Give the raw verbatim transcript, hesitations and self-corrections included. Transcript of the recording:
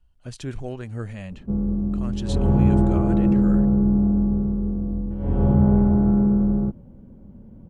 I stood holding her hand, conscious only of God and her.